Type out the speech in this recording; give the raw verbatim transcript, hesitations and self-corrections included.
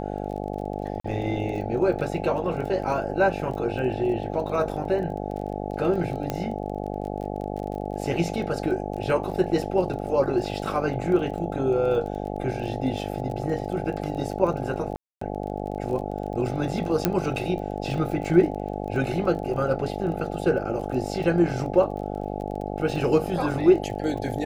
Mais, mais ouais, passer quarante ans, je le fais. Ah, là, je suis encore, j'ai, j'ai pas encore la trentaine. Quand même, je me dis, c'est risqué parce que j'ai encore peut-être l'espoir de pouvoir, le, si je travaille dur et tout, que, euh, que je, j'ai des, je fais des business et tout, j'ai peut-être l'espoir de les atteindre. Tu vois. Donc je me dis, potentiellement, je grille, si je me fais tuer, je grille ma, ma, la possibilité de me faire tout seul. Alors que si jamais je joue pas, tu vois, si je refuse en de jouer. Tu peux devenir